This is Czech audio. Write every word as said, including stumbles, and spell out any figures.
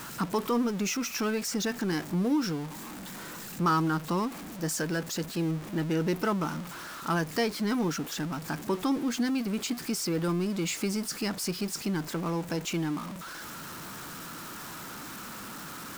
A potom, když už člověk si řekne, můžu, mám na to, deset let předtím nebyl by problém, ale teď nemůžu třeba, tak potom už nemít výčitky svědomí, když fyzicky a psychicky na trvalou péči nemám.